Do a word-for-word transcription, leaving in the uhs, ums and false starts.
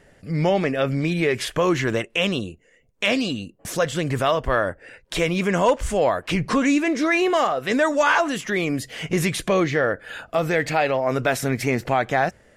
moment of media exposure that any any fledgling developer can even hope for, could, could even dream of in their wildest dreams, is exposure of their title on the Best Linux Games podcast.